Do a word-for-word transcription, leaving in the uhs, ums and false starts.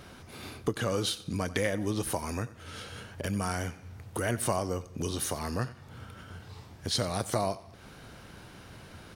because my dad was a farmer and my grandfather was a farmer. And so I thought,